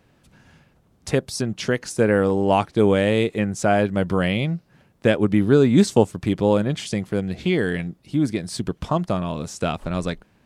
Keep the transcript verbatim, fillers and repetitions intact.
tips and tricks that are locked away inside my brain that would be really useful for people and interesting for them to hear. And he was getting super pumped on all this stuff. And I was like,